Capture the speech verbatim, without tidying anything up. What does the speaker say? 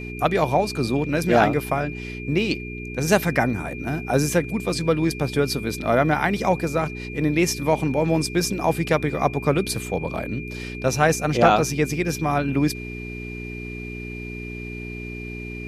Habe ich auch rausgesucht und da ist mir ja. eingefallen, nee, das ist ja Vergangenheit, ne? Also es ist ja gut, was über Louis Pasteur zu wissen. Aber wir haben ja eigentlich auch gesagt, in den nächsten Wochen wollen wir uns ein bisschen auf die Apokalypse vorbereiten. Das heißt, anstatt, ja. dass ich jetzt jedes Mal Louis